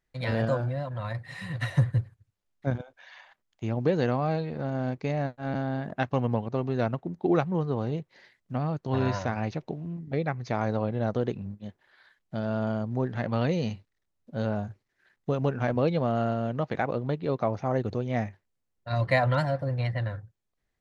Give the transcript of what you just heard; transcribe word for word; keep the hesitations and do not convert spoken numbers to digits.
Nhà lại tôi Ờ, nhớ ông nội. thì không biết rồi đó. ờ, cái ờ, iPhone mười một của tôi bây giờ nó cũng cũ lắm luôn rồi ấy. Nó tôi À, xài chắc cũng mấy năm trời rồi nên là tôi định ờ, mua điện thoại mới. Ờ, mua, mua điện thoại mới nhưng mà nó phải đáp ứng mấy cái yêu cầu sau đây của tôi nha. à ok ông nói thử tôi nghe xem nào.